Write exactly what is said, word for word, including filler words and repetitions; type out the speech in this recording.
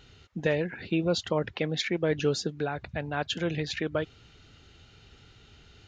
There, he was taught chemistry by Joseph Black and natural history by